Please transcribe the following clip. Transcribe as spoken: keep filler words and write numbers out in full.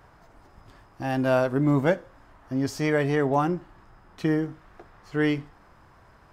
and uh, remove it. And you see right here, one, two, three,